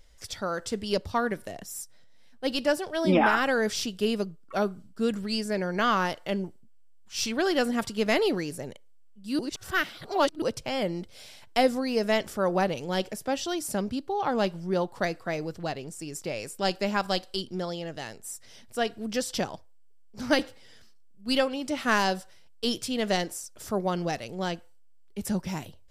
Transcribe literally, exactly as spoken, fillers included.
her to be a part of this. Like, it doesn't really yeah. matter if she gave a, a good reason or not, and she really doesn't have to give any reason. You want to attend every event for a wedding. Like, especially some people are like real cray cray with weddings these days. Like, they have like eight million events. It's like, well, just chill. Like, we don't need to have eighteen events for one wedding. Like, it's okay.